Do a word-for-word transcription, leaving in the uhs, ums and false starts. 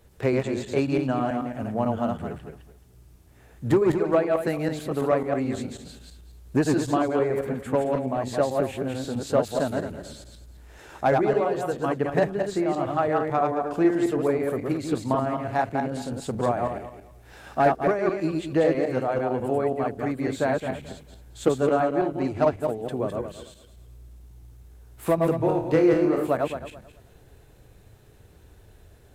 pages eighty-nine and one hundred. Doing the right thing is for the right reasons. This is my way of controlling my selfishness and self-centeredness. I realize that my dependency on a higher power clears the way for peace of mind, happiness, and sobriety. I pray each day that I will avoid my previous actions so that I will be helpful to others. From the book Daily Reflections.